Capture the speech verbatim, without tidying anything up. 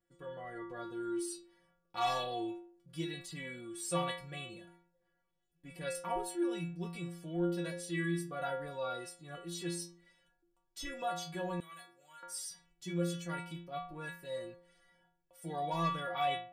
Super Mario Brothers, I'll get into Sonic Mania. Because I was really looking forward to that series, but I realized, you know, it's just too much going on at once, too much to try to keep up with, and for a while there, I